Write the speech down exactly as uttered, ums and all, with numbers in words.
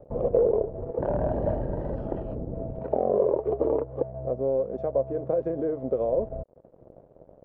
Also ich habe auf jeden Fall den Löwen drauf.